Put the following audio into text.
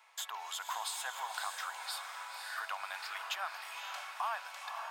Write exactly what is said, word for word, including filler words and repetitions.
Stores across several countries, predominantly Germany, Ireland,